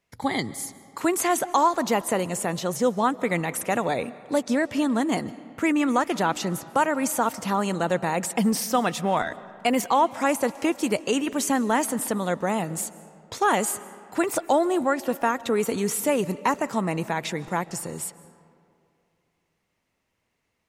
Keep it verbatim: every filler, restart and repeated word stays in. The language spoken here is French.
Quince. Quince has all the jet-setting essentials you'll want for your next getaway, like European linen, premium luggage options, buttery soft Italian leather bags, and so much more. And is all priced at fifty to eighty percent less than similar brands. Plus, Quince only works with factories that use safe and ethical manufacturing practices.